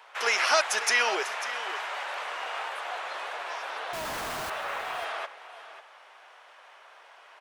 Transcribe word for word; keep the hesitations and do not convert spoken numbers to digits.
Hard to deal with.